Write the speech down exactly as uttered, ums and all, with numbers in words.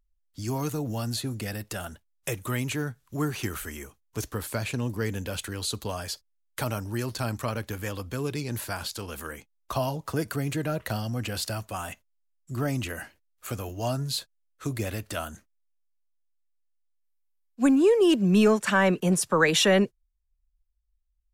You're the ones who get it done. At Grainger, we're here for you with professional-grade industrial supplies. Count on real-time product availability and fast delivery. Call, click Grainger dot com, or just stop by. Grainger, for the ones who get it done. When you need mealtime inspiration,